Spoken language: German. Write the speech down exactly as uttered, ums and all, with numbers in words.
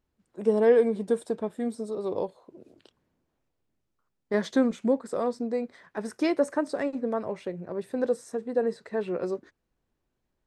Generell irgendwelche Düfte, Parfüms und so, also auch, ja stimmt, Schmuck ist auch noch so ein Ding. Aber es geht, das kannst du eigentlich einem Mann ausschenken. Aber ich finde, das ist halt wieder nicht so casual. Also